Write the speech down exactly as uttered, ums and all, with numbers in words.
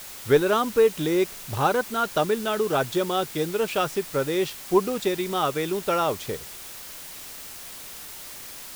Velrampet lake ભારતના તમિલનાડુ રાજ્યમાં કેન્દ્રશાસિત પ્રદેશ પુડ્ડુચેરીમાં આવેલું તળાવ છે.